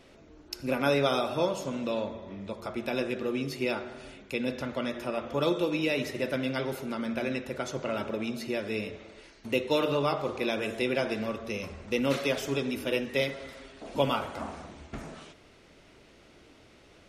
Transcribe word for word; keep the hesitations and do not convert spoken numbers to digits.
Granada y Badajoz son dos, dos capitales de provincia que no están conectadas por autovía y sería también algo fundamental en este caso para la provincia de, de Córdoba, porque la vertebra de norte, de norte a sur en diferentes comarcas.